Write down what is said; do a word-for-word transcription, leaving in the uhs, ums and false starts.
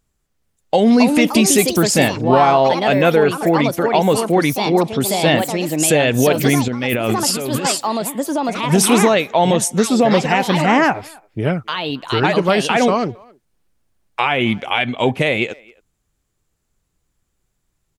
Only fifty-six percent, while another forty-three, almost forty-four percent said what dreams are made of. So this was almost, this was almost half. This was like almost, this was almost half and half. Yeah, I, very divisive song. I, I'm okay.